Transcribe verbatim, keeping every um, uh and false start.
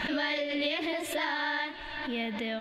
والإحسان